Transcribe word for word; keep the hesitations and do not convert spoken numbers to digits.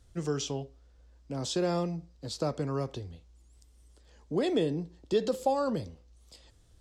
universal. Now sit down and stop interrupting me. Women did the farming.